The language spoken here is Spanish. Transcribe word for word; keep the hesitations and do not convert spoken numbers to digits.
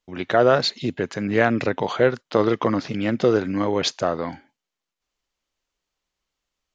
publicadas y pretendían recoger todo el conocimiento del nuevo estado.